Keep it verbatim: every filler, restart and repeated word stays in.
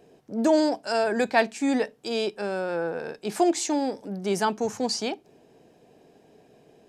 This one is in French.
dont euh, le calcul est, euh, est fonction des impôts fonciers.